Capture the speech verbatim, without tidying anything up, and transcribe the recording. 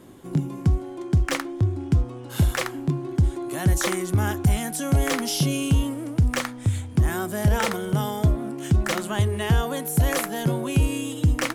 Gotta change my answering machine now that I'm alone, cause right now it says that we